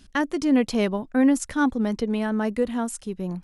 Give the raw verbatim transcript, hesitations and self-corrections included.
At the dinner table, Ernest complimented me on my good housekeeping.